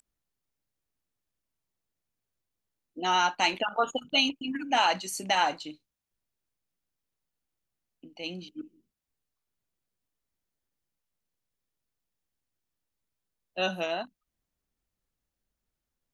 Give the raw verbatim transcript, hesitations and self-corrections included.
Ah, tá. Então você tem sim cidade, cidade. Entendi. Aham.